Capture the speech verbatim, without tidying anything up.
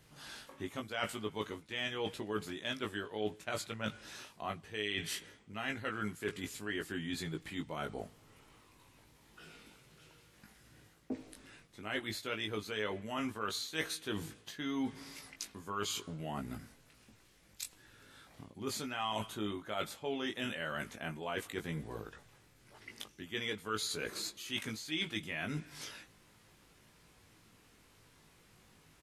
He comes after the book of Daniel towards the end of your Old Testament on page nine hundred fifty-three if you're using the Pew Bible. Tonight we study Hosea one, verse six to two, verse one. Listen now to God's holy, inerrant, and life-giving word. Beginning at verse six. She conceived again